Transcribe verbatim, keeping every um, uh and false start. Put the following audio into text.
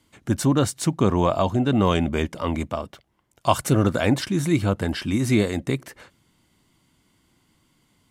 wird so das Zuckerrohr auch in der neuen Welt angebaut. achtzehnhunderteins schließlich hat ein Schlesier entdeckt,